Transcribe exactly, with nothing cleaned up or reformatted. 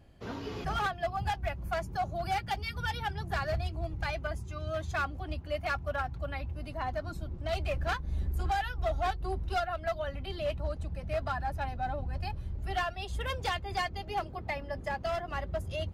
तो हम लोगों का ब्रेकफास्ट तो हो गया। कन्याकुमारी हम लोग ज्यादा नहीं घूम पाए, बस जो शाम को निकले थे, आपको रात को नाइट व्यू दिखाया था, बस उतना ही देखा। सुबह में बहुत धूप थी और हम लोग ऑलरेडी लेट हो चुके थे, बारह साढ़े बारह हो गए थे। फिर रामेश्वरम जाते जाते भी हमको टाइम लग जाता और हमारे पास एक